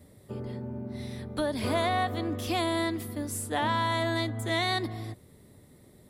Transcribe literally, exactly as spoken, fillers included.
But heaven can feel silent and